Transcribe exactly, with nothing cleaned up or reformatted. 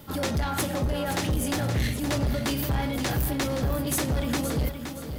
Your dark take away your peace, you know. You will never be fine enough, and you'll only somebody who will live.